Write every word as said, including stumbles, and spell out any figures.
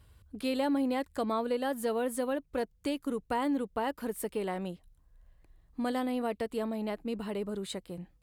गेल्या महिन्यात कमावलेला जवळजवळ प्रत्येक रुपयान् रुपया खर्च केलाय मी. मला नाही वाटत या महिन्यात मी भाडे भरू शकेन.